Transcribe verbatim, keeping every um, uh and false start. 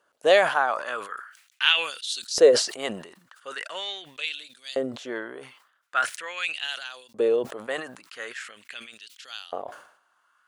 There, however, our success ended, for the Old Bailey grand jury, by throwing out our bill, prevented the case from coming to trial.